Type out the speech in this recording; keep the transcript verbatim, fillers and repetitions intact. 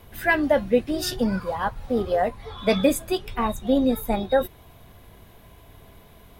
From the British India period, the district has been a centre